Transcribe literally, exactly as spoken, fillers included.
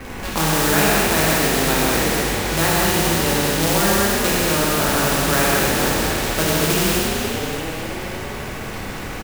On the right side of the spider, that means there's more things on the ground, but the